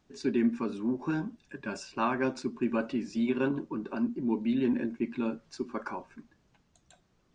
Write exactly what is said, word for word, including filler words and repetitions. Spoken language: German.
zu dem Versuche, das Lager zu privatisieren und an Immobilienentwickler zu verkaufen.